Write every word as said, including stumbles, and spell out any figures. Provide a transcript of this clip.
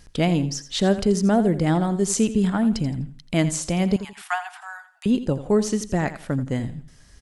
James shoved his mother down on the seat behind him, and standing in front of her, beat the horses back from them.